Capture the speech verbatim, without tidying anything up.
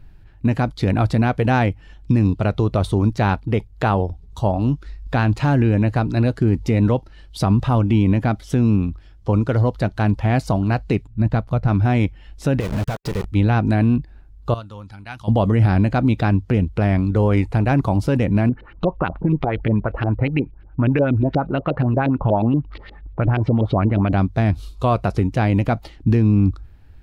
นะครับเฉือนเอาชนะไปได้หนึ่งประตูต่อศูนย์จากเด็กเก่าของการท่าเรือนะครับนั่นก็คือเจนรบสำเภาดีนะครับซึ่งผลกระทบจากการแพ้สองนัดติดนะครับก็ทำให้เสด็จนะครับเสด็จมีลาภนั้นก็โดนทางด้านของบอร์ดบริหารนะครับมีการเปลี่ยนแปลงโดยทางด้านของเสด็จนั้นก็กลับขึ้นไปเป็นประธานเทคนิคเหมือนเดิมนะครับแล้วก็ทางด้านของประธานสโมสรอย่างมาดามแป้งก็ตัดสินใจนะครับดึง